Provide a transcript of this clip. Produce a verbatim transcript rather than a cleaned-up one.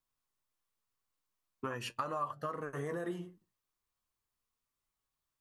ماشي، انا هختار هنري.